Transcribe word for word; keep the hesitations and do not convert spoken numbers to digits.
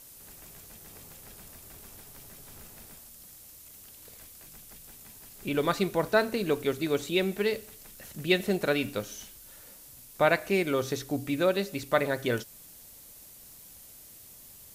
Y lo más importante, y lo que os digo siempre, bien centraditos, para que los escupidores disparen aquí al suelo.